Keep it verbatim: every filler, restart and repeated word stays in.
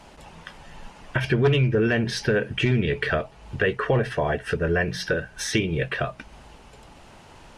After winning the Leinster Junior Cup, they qualified for the Leinster Senior Cup.